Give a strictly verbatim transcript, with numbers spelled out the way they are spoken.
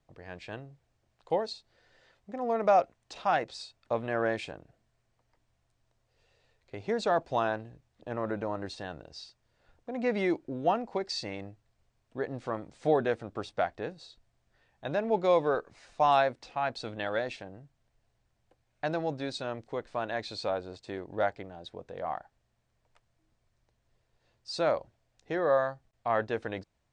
comprehension course, we're going to learn about types of narration. Okay, here's our plan in order to understand this. I'm going to give you one quick scene written from four different perspectives, and then we'll go over five types of narration, and then we'll do some quick fun exercises to recognize what they are. So, here are our different examples.